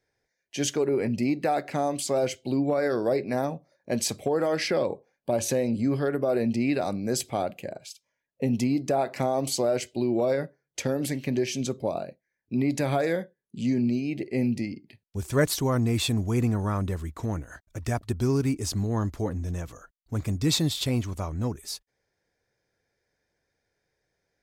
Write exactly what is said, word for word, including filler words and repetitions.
Just go to Indeed.com slash Blue Wire right now and support our show by saying you heard about Indeed on this podcast. Indeed.com slash Blue Wire. Terms and conditions apply. Need to hire? You need Indeed. With threats to our nation waiting around every corner, adaptability is more important than ever. When conditions change without notice,